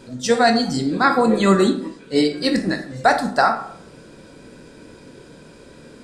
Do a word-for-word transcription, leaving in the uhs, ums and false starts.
Giovanni di Marignolli et Ibn Battuta